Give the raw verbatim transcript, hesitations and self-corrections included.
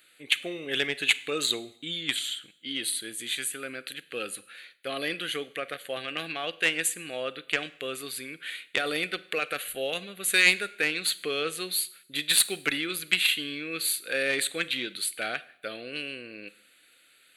Tem tipo um elemento de puzzle. Isso, isso, existe esse elemento de puzzle. Então, além do jogo plataforma normal, tem esse modo que é um puzzlezinho. E além do plataforma, você ainda tem os puzzles de descobrir os bichinhos é, escondidos, tá? Então,